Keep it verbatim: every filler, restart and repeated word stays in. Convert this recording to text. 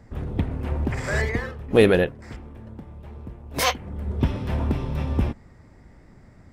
Wait a minute.